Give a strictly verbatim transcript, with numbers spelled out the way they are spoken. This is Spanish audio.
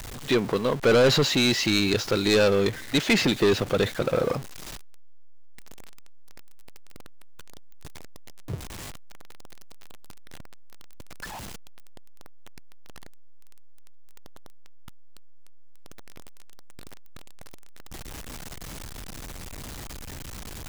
tiempo, ¿no? Pero eso sí, sí, hasta el día de hoy. Difícil que desaparezca, la verdad.